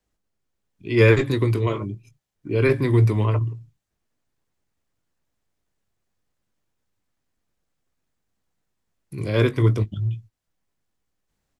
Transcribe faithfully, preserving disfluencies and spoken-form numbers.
يا ريتني كنت مهندس. يا ريتني كنت مهندس. يا ريتني كنت مهندس.